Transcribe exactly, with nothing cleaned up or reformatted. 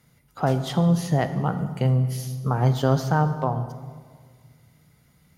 葵涌石文徑買左三磅